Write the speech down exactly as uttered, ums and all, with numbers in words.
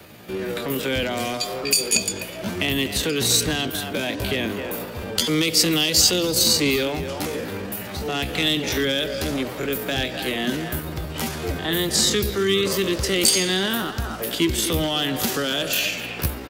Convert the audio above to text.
Comes right off, and it sort of snaps back in. It makes a nice little seal. It's not going to drip when you put it back in. And it's super easy to take in and out. Keeps the wine fresh.